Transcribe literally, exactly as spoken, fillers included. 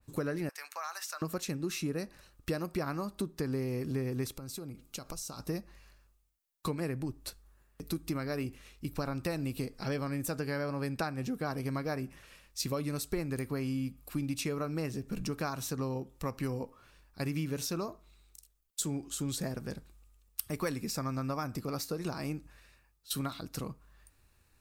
quella linea temporale stanno facendo uscire piano piano tutte le, le, le espansioni già passate come reboot. Tutti magari i quarantenni che avevano iniziato, che avevano venti anni a giocare, che magari si vogliono spendere quei quindici euro al mese per giocarselo, proprio a riviverselo su, su un server, e quelli che stanno andando avanti con la storyline su un altro.